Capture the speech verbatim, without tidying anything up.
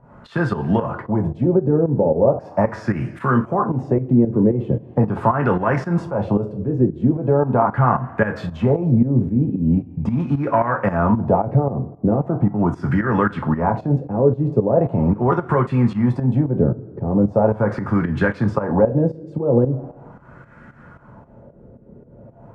Chiseled look with Juvederm Volux X C. For important safety information and to find a licensed specialist, visit Juvederm dot com. That's J U V E D E R M dot com. Not for people with severe allergic reactions, allergies to lidocaine, or the proteins used in Juvederm. Common side effects include injection site redness, swelling,